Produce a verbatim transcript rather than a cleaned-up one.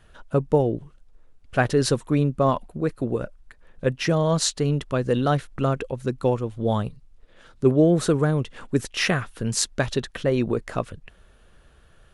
a bowl, platters of green bark wickerwork, a jar stained by the lifeblood of the god of wine. The walls around with chaff and spattered clay were covered.